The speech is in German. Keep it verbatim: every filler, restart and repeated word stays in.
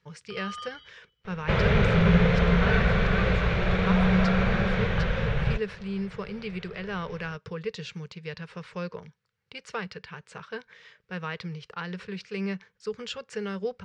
aus die erste. Bei weiteren fliehen nicht alle Konflikt. Viele fliehen vor individueller oder politisch motivierter Verfolgung. Die zweite Tatsache: Bei weitem nicht alle Flüchtlinge suchen Schutz in Europa.